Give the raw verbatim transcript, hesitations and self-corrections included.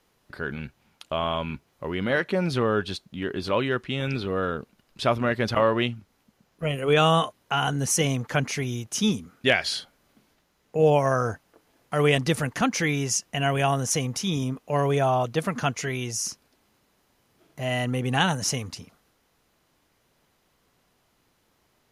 curtain. Um, are we Americans or just is it all Europeans or South Americans? How are we? Right. Are we all on the same country team? Yes. Or are we on different countries and are we all on the same team? Or are we all different countries and maybe not on the same team?